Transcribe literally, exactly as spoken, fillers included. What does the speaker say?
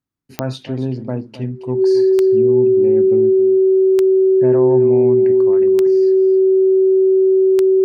First released by Kim Cook's new label Pheromone Recordings.